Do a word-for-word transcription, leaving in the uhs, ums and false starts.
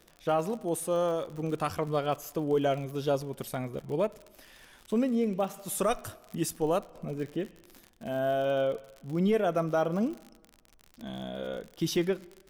жазылып, осы бүгінгі тақырыбға қатысты ойларыңызды жазып отырсаңыздар болады. Сонымен ең басты сұрақ Есболат, Назерке, өнер адамдарының кешегі